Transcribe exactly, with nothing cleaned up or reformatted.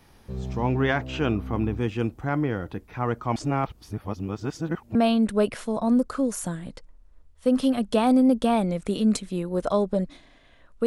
Strong reaction from the Vision Premier to CARICOM snaps if was necessary. Remained wakeful on the cool side, thinking again and again of the interview with Alban,